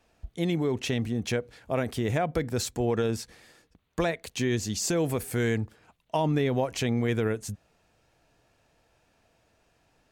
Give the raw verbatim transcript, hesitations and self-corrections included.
any world championship, I don't care how big the sport is, black jersey, silver fern, I'm there watching whether it's